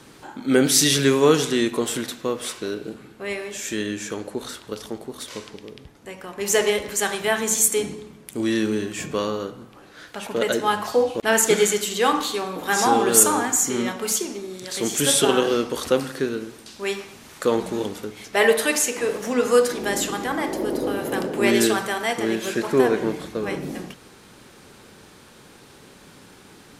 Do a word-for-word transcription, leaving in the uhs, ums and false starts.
Même si je les vois, je les consulte pas parce que oui, oui. Je, suis, je suis en course pour être en course, pas pour... D'accord, mais vous, avez, vous arrivez à résister? Oui, oui, je suis pas... Pas je complètement pas... accro. Non, parce qu'il y a des étudiants qui ont vraiment, on le sent, hein, c'est mmh. impossible. Ils, Ils sont plus pas. sur leur portable que... Oui. Qu'en cours en fait. Bah, le truc c'est que vous, le vôtre, il va sur internet, votre... enfin, vous pouvez oui, aller sur internet oui, avec votre portable. Oui, je fais tout avec mon portable. Ouais, donc...